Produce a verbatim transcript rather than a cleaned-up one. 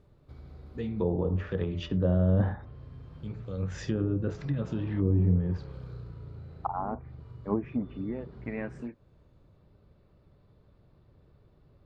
Bem boa, diferente da infância das crianças de hoje mesmo. Ah, hoje em dia, as crianças